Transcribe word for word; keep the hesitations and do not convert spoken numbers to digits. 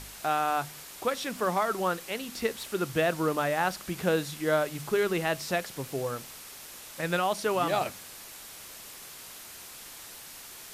Uh, question for Hard One. Any tips for the bedroom? I ask because you're, uh, you've clearly had sex before. And then also... Um, yeah.